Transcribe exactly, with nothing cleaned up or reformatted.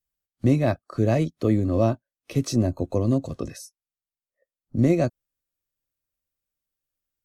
目が暗いというのはケチな心のことです。目が